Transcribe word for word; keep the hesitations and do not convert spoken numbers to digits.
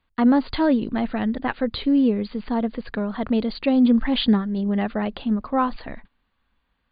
I must tell you, my friend, that for two years the sight of this girl had made a strange impression on me whenever I came across her.